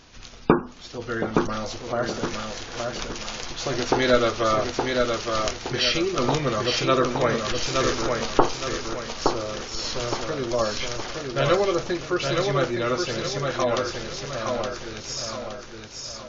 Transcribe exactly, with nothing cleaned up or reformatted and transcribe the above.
Still very hundred miles of plastic. Looks like it's made out of uh, it's made out of uh, machined aluminum. That's another point. That's another point. Another point. So it's uh, pretty large. Now, I know one of the things. First thing you might be noticing is how it's